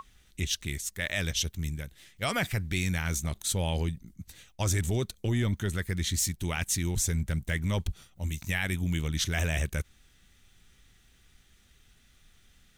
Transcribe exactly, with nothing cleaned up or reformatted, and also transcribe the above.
és készke, elesett minden. Ja, meg hát bénáznak, szóval, hogy azért volt olyan közlekedési szituáció szerintem tegnap, amit nyári gumival is le lehetett